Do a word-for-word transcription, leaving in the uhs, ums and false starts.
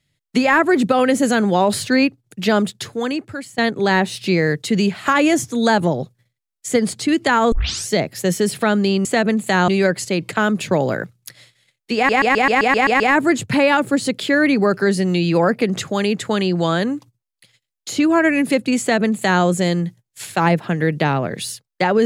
The average bonuses on Wall Street jumped twenty percent last year to the highest level since two thousand six. This is from the seventh New York State Comptroller. The a- a- a- a- average payout for security workers in New York in twenty twenty-one, two hundred fifty-seven thousand five hundred dollars. That was